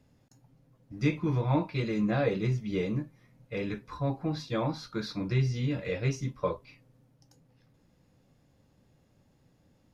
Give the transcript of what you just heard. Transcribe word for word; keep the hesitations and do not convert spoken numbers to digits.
Découvrant qu'Elena est lesbienne, elle prend conscience que son désir est réciproque.